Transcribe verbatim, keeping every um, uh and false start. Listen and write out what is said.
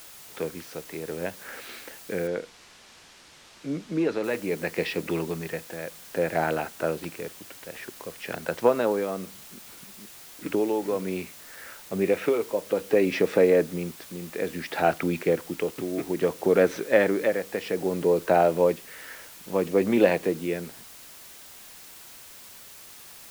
visszatérve, mi az a legérdekesebb dolog, amire te, te ráláttál az ikerkutatások kapcsán? Tehát van-e olyan dolog, ami, amire fölkaptad te is a fejed, mint, mint ezüst hátú ikerkutató, hogy akkor ez, erre, erre te se gondoltál, vagy, vagy, vagy mi lehet egy ilyen